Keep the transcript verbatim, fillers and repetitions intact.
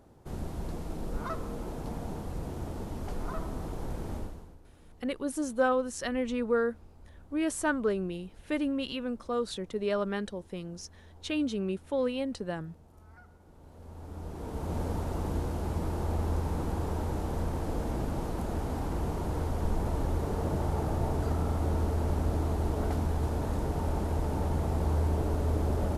And it was as though this energy were reassembling me, fitting me even closer to the elemental things, changing me fully into them.